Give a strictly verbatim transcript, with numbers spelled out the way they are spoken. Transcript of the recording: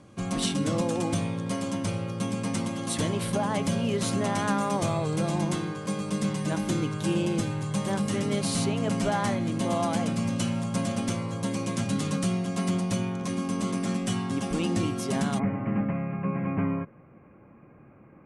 But you know, twenty-five years now, all alone, nothing to give, nothing to sing about anymore. You bring me down.